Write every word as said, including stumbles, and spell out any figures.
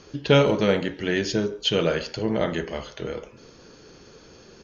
Gitter oder ein Gebläse zur Erleichterung angebracht werden.